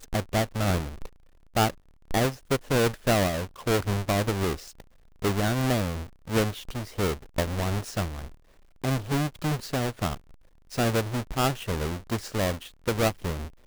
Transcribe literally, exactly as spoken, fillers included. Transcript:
at that moment, but as the third fellow caught him by the wrist, the young man wrenched his head on one side, and heaved himself up, so that he partially dislodged the ruffian